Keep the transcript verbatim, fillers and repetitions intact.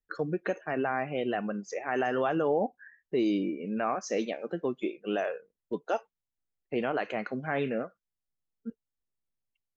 không biết cách highlight hay là mình sẽ highlight quá lố thì nó sẽ dẫn tới câu chuyện là vượt cấp, thì nó lại càng không hay nữa.